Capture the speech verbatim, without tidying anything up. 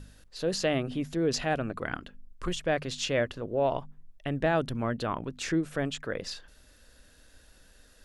So saying, he threw his hat on the ground, pushed back his chair to the wall, and bowed to Mordaunt with true French grace.